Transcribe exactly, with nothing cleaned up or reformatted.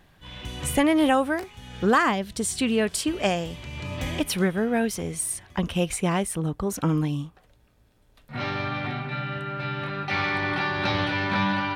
Sending it over live to Studio two A. It's River Roses on K X C I's Locals Only.